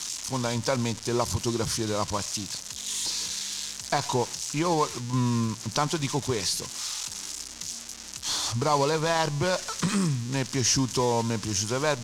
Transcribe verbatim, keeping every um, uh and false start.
fondamentalmente la fotografia della partita. Ecco, io mh, intanto dico questo: bravo l'Everb, mi è piaciuto mi è piaciuto l'Everb,